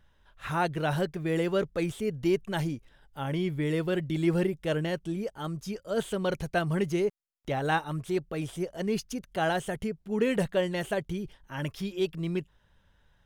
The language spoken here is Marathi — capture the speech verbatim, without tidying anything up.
हा ग्राहक वेळेवर पैसे देत नाही आणि वेळेवर डिलिव्हरी करण्यातली आमची असमर्थता म्हणजे त्याला आमचे पैसे अनिश्चित काळासाठी पुढे ढकलण्यासाठी आणखी एक निमित्त.